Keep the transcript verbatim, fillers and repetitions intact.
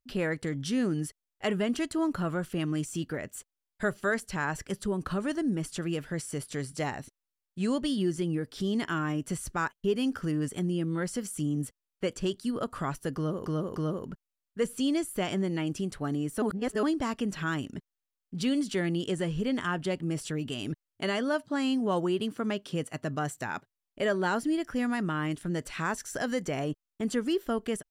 Character Junes adventure to uncover family secrets. Her first task is to uncover the mystery of her sister's death. You will be using your keen eye to spot hidden clues in the immersive scenes that take you across the glo- glo- globe. The scene is set in the nineteen twenties, so it's going back in time. June's Journey is a hidden object mystery game, and I love playing while waiting for my kids at the bus stop. It allows me to clear my mind from the tasks of the day and to refocus